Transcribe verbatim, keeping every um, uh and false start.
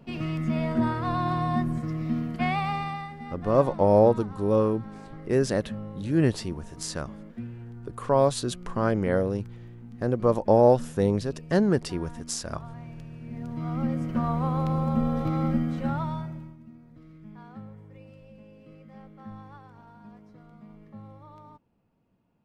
Above all, the globe is at unity with itself. The cross is primarily and above all things at enmity with itself.